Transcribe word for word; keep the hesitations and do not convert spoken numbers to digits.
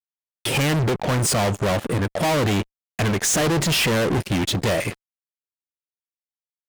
Can Bitcoin solve wealth inequality? And I'm excited to share it with you today.